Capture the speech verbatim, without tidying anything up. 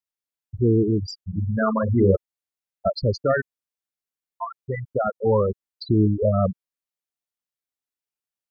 who is now my hero. Uh, so I started on change dot org to um,